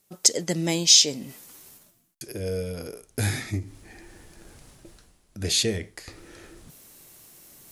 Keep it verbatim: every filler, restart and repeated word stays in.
the mansion. Uh, the Sheikh.